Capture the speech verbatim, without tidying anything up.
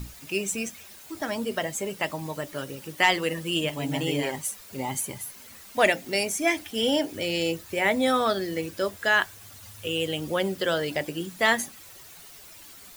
¿Qué decís? Justamente para hacer esta convocatoria. ¿Qué tal? Buenos días, Buenos bienvenidas. Días. Gracias. Bueno, me decías que eh, este año le toca el encuentro de catequistas